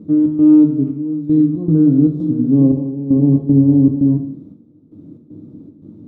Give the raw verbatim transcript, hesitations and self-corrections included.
روزی گل سزا